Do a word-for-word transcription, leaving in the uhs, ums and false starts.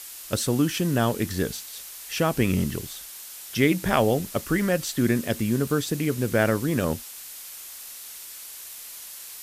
A solution now exists: Shopping Angels. Jade Powell, a pre-med student at the University of Nevada, Reno,